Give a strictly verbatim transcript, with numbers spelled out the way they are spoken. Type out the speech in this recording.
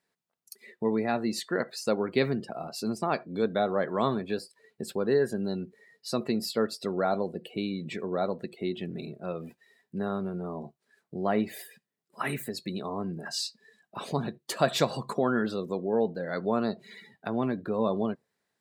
where we have these scripts that were given to us. And it's not good, bad, right, wrong. It just, it's what is. And then something starts to rattle the cage or rattle the cage in me of, no, no, no. Life, life is beyond this. I want to touch all corners of the world there. I want to, I want to go. I want to